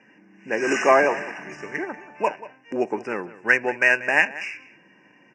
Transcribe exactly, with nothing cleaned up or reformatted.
哪个 Lucario? You still here? Well, welcome to the Rainbow Man match.